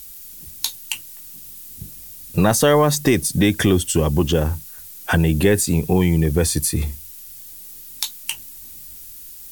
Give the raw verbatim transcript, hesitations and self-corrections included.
Nasarawa State dey close to Abuja and e get im own university.